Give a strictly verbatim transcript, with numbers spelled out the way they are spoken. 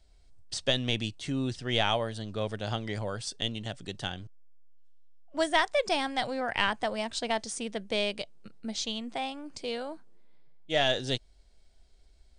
spend maybe two, three hours and go over to Hungry Horse, and you'd have a good time. Was that the dam that we were at that we actually got to see the big machine thing, too? Yeah, it was a